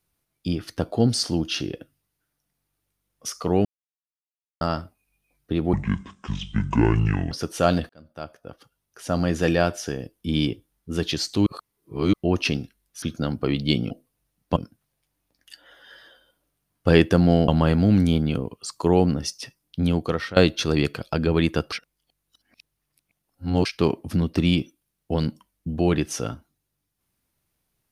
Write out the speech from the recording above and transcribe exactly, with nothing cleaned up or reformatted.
И в таком случае скромность приводит к избеганию социальных контактов, к самоизоляции и зачастую к очень сильному поведению. Поэтому, по моему мнению, скромность не украшает человека, а говорит о том, что внутри он борется